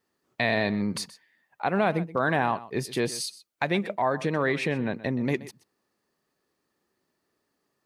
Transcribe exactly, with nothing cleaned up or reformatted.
And I don't know. I think burnout is just, I think our generation and, and maybe